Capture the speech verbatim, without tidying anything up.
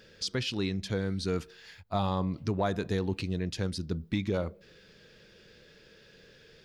especially in terms of um, the way that they're looking at in terms of the bigger